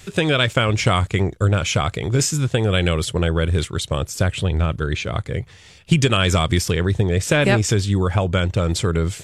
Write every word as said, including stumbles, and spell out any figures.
The thing that I found shocking, or not shocking, this is the thing that I noticed when I read his response. It's actually not very shocking. He denies, obviously, everything they said, yep. and he says you were hell-bent on sort of